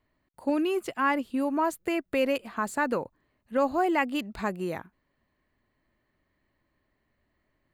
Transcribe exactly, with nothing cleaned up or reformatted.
ᱠᱷᱚᱱᱤᱡᱽ ᱟᱨ humus ᱛᱮ ᱯᱮᱨᱮᱡ ᱦᱟᱥᱟ ᱫᱚ ᱨᱚᱦᱚᱭ ᱞᱟᱹᱜᱤᱫ ᱵᱷᱟᱜᱮᱭᱟ ᱾